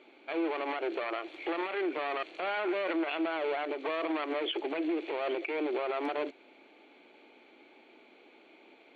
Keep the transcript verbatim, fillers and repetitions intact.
ayaguna mari doonaan la marin doona adeer macnaha yani goorma meesha kuma jirto waa la keeni doonaa mar